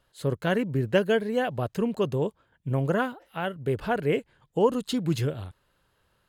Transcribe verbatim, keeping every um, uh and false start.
ᱥᱚᱨᱠᱟᱨᱤ ᱵᱤᱨᱫᱟᱹᱜᱟᱲ ᱨᱮᱭᱟᱜ ᱵᱟᱛᱷᱨᱩᱢ ᱠᱚᱫᱚ ᱱᱳᱝᱨᱟ ᱟᱨ ᱵᱮᱵᱷᱟᱨ ᱨᱮ ᱚᱨᱩᱪᱤ ᱵᱩᱡᱷᱟᱹᱜᱼᱟ ᱾